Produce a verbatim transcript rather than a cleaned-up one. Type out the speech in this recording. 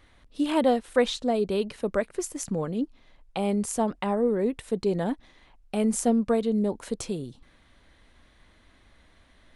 He had a fresh-laid egg for breakfast this morning, and some arrowroot for dinner, and some bread and milk for tea.